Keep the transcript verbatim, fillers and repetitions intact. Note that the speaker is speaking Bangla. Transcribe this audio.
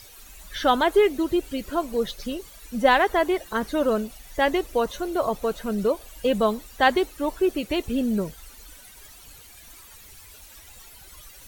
সমাজের দুটি পৃথক গোষ্ঠী যারা তাদের আচরণ, তাদের পছন্দ অপছন্দ এবং তাদের প্রকৃতিতে ভিন্ন।